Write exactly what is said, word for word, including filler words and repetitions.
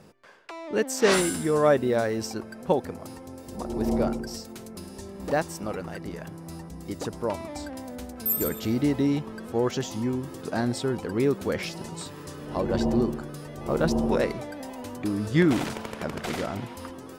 Let's say your idea is Pokemon, but with guns. That's not an idea, it's a prompt. Your G D D forces you to answer the real questions. How does it look? How does it play? Do you have the gun?